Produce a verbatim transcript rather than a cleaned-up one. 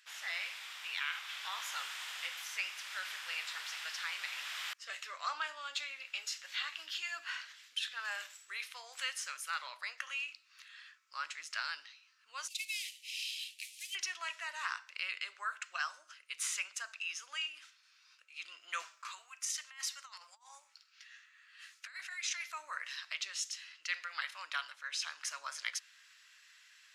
Say, the app, awesome. It synced perfectly in terms of the timing. So I threw all my laundry into the packing cube. I'm just gonna refold it so it's not all wrinkly. Laundry's done. It wasn't. I did like that app. It, it worked well. It synced up easily. You didn't no codes to mess with on the wall. Very, very straightforward. I just didn't bring my phone down the first time because I wasn't expecting.